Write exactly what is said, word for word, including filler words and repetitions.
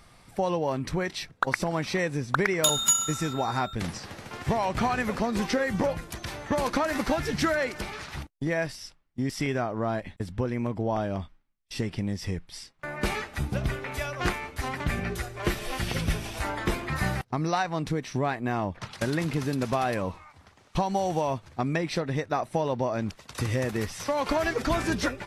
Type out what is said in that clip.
follower on Twitch or someone shares this video, this is what happens. Bro, I can't even concentrate, bro. Bro, I can't even concentrate. Yes, you see that right. It's Bully Maguire shaking his hips. I'm live on Twitch right now. The link is in the bio. Come over and make sure to hit that follow button to hear this. Bro, I can't even concentrate.